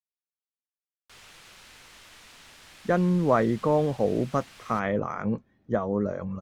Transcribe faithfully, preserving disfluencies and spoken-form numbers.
因為剛好不太冷，有涼涼